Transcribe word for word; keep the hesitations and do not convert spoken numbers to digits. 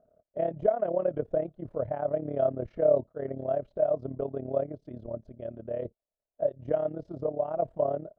And John, I wanted to thank you for having me on the show, Creating Lifestyles and Building Legacies, once again today. Uh, John, this is a lot of fun.